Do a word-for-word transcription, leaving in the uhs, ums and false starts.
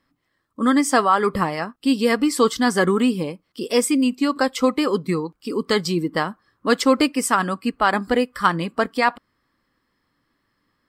उन्होंने सवाल उठाया कि यह भी सोचना जरूरी है कि ऐसी नीतियों का छोटे उद्योग की उत्तरजीविता व छोटे किसानों की पारंपरिक खाने पर क्या